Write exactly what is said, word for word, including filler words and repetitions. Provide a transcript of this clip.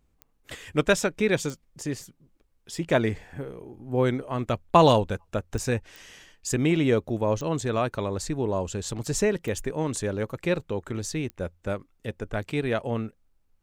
No tässä kirjassa siis sikäli voin antaa palautetta, että se, se miljöökuvaus on siellä aika lailla sivulauseissa, mutta se selkeästi on siellä, joka kertoo kyllä siitä, että, että tämä kirja on